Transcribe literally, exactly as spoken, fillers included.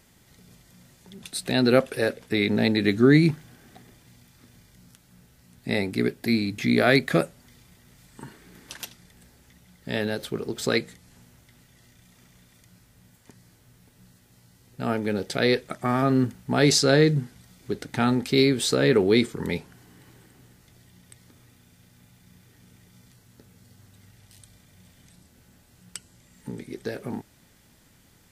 Stand it up at a ninety degree and give it the G I cut, and that's what it looks like. Now I'm going to tie it on my side with the concave side away from me. Let me get that on.